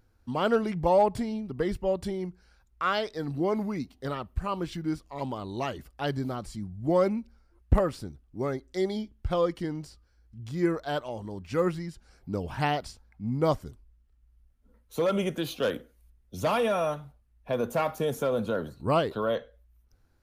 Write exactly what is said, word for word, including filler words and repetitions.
minor league ball team, the baseball team, I, in one week, and I promise you this on my life, I did not see one person wearing any Pelicans gear at all. No jerseys, no hats, nothing. So let me get this straight. Zion had a top ten selling jersey. Right. Correct?